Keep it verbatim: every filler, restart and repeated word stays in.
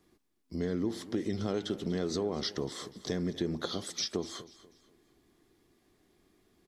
Mehr Luft beinhaltet mehr Sauerstoff, der mit dem Kraftstoff